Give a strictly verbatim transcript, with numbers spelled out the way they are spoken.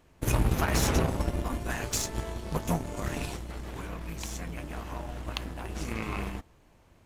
Some faster on backs, but don't worry. We'll be sending you home at night. Mm.